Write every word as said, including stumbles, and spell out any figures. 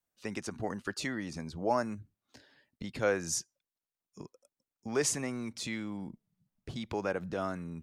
think it's important for two reasons. One, because listening to people that have done